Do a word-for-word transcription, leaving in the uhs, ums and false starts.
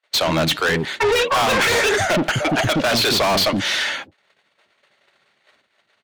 So that's great. Um, that's just awesome.